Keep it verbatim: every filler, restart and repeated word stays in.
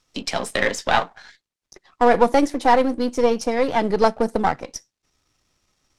details there as well. All right, well, thanks for chatting with me today, Terry, and good luck with the market.